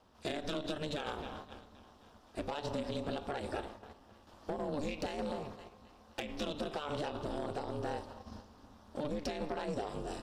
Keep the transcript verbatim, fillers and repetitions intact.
इधर उधर नहीं जाना, बाद देख ली पहले पढ़ाई कर। हुण वही टाइम इधर उधर कामयाब तो होने का होंदा है, वही टाइम पढ़ाई का होंदा है।